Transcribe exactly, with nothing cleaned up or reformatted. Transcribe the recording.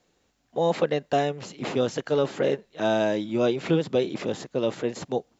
more often than times if your circle of friend uh you are influenced by if your circle of friends smoke